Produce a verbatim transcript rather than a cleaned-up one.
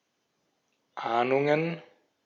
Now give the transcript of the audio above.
Ahnungen